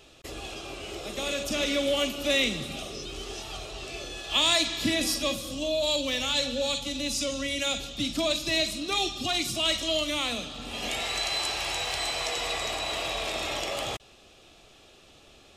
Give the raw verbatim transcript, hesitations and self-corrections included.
I gotta tell you one thing. I kiss the floor when I walk in this arena because there's no place like Long Island.